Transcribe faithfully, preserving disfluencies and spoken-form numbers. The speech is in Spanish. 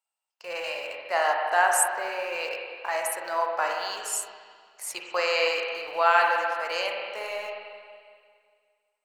que te adaptaste a este nuevo país, si fue igual o diferente.